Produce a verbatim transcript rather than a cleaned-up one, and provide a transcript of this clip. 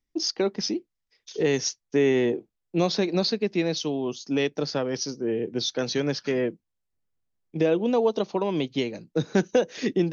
Pues creo que sí. Este, no sé, no sé qué tiene sus letras a veces de, de sus canciones que de alguna u otra forma me llegan,